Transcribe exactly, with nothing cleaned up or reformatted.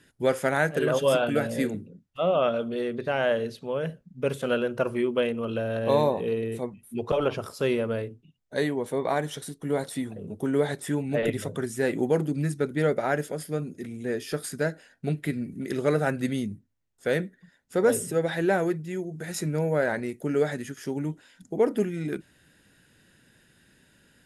والفرعات اللي تقريبا هو شخصيه كل واحد فيهم. اه ب- بتاع اسمه ايه، بيرسونال انترفيو باين ولا اه ف إيه؟ مقابلة شخصية باين. ايوه، فببقى عارف شخصيه كل واحد فيهم، وكل واحد فيهم ممكن ايوه. يفكر ازاي، وبرضه بنسبه كبيره ببقى عارف اصلا ال- الشخص ده ممكن الغلط عند مين، فاهم؟ فبس ايوه. بحلها ودي، وبحيث ان هو يعني كل واحد يشوف شغله. وبرضه